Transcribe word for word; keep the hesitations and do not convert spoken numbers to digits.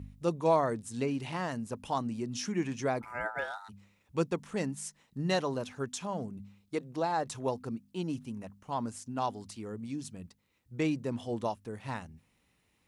The guards laid hands upon the intruder to drag her away, but the prince, nettled at her tone, yet glad to welcome anything that promised novelty or amusement, bade them hold off their hand.